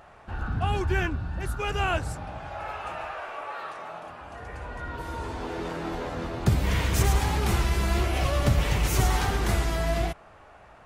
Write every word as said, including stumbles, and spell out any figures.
Odin is with us!